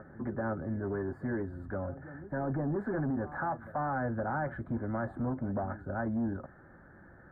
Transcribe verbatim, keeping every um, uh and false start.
get down in the way the series is going. Now again, these are going to be the top five that I actually keep in my smoking box that I use